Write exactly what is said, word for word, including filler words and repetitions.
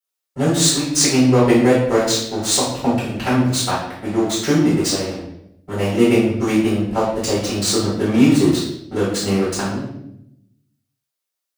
No sweet-singing Robin Redbreast or soft-honking canvasback with yours truly this aim, when a living, breathing, palpitating son of the Muses lurks near at hand.